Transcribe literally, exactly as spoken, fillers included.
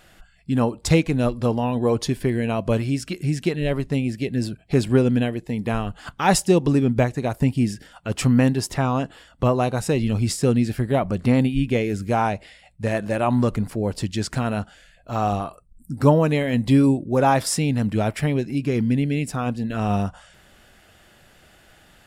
you know, taking the, the long road to figuring it out, but he's get, he's getting everything. He's getting his, his rhythm and everything down. I still believe in Bektic. I think he's a tremendous talent, but like I said, you know, he still needs to figure it out. But Danny Ige is a guy that, that I'm looking for to just kind of uh, go in there and do what I've seen him do. I've trained with Ige many, many times, and uh,